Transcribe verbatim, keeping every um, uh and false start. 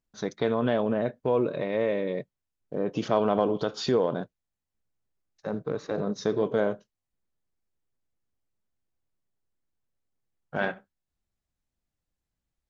se che non è un Apple e eh, ti fa una valutazione, sempre se non sei coperto. Eh,